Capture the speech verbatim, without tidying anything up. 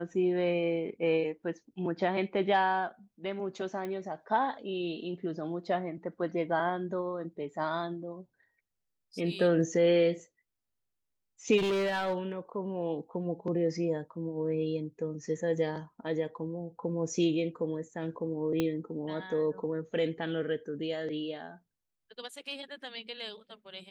inclusive, eh, pues mucha gente ya de muchos años acá y incluso mucha gente pues llegando, empezando. Sí, Entonces, sí le da a uno como, como curiosidad, como ve, y entonces allá, allá cómo, cómo siguen, cómo están, cómo viven, cómo va todo, claro. cómo enfrentan los retos día a día. Lo que pasa es que hay gente también que le gusta, por ejemplo,